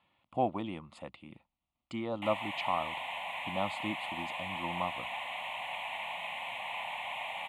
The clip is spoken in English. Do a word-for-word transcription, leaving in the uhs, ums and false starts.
"Poor William," said he, "dear, lovely child, who now sleeps with his angel mother."